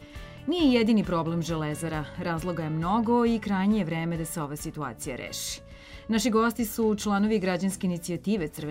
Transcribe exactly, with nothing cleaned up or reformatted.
Nije jedini problem Železara, razloga je mnogo i krajnje je vreme da se ova situacija reši. Naši gosti su članovi građanske inicijative Crvene